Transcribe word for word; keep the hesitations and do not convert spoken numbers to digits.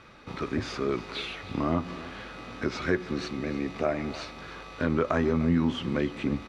The research, no, has happened many times, and I am used making